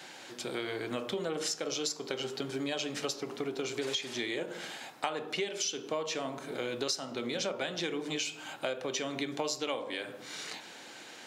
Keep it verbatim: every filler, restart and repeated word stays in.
No, tunel w Skarżysku, także w tym wymiarze infrastruktury też wiele się dzieje, ale pierwszy pociąg do Sandomierza będzie również pociągiem po Zdrowie.